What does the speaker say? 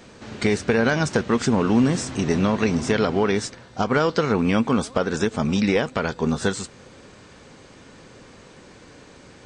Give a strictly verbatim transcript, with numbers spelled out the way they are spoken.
que esperarán hasta el próximo lunes y de no reiniciar labores, habrá otra reunión con los padres de familia para conocer sus